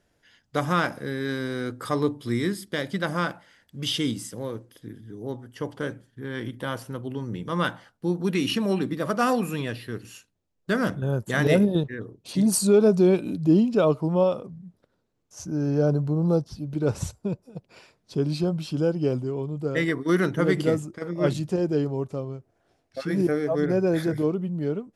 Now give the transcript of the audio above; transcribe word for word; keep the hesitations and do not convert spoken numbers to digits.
Daha e, kalıplıyız. Belki daha bir şeyiz. O, o çok da e, iddiasında bulunmayayım ama bu, bu değişim oluyor. Bir defa daha uzun yaşıyoruz. Değil mi? Evet, Yani yani e, şimdi siz öyle de, deyince aklıma e, yani bununla ç- biraz çelişen bir şeyler geldi. Onu da peki buyurun, böyle tabii ki. biraz Tabii buyurun. agite edeyim ortamı. Tabii ki, Şimdi tabii tabii ne buyurun. derece doğru bilmiyorum.